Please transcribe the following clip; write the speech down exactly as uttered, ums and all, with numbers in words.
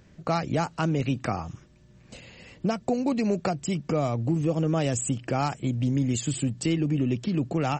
ya Amerika. Na Congo démocratique, gouvernement ya Sika et bimi les sous-souté lobi loleki lokola